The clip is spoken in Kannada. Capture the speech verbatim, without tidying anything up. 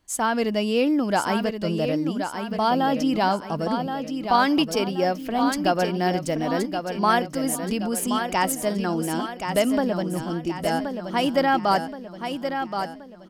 ಸಾವಿರದ ಏಳುನೂರ ಐವತ್ತೊಂದರಲ್ಲಿ ಬಾಲಾಜಿ ರಾವ್ ಅವರು ಪಾಂಡಿಚೆರಿಯ French governor general marquis D ಬುಸ್ಸಿ-ಕ್ಯಾಸ್ಟೆಲ್‌ನೌನ ಬೆಂಬಲವನ್ನು ಹೊಂದಿದ್ದ ಹೈದರಾಬಾದ್